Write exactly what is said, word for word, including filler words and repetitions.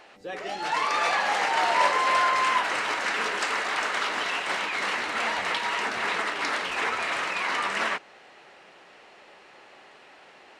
Second.